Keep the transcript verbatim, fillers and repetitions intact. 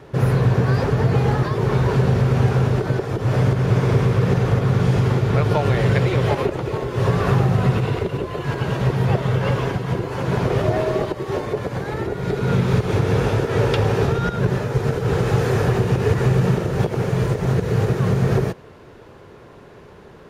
有風嘅，肯定有風。